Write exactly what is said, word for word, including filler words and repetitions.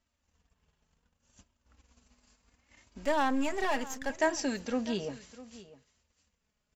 да мне нравится как танцуют другие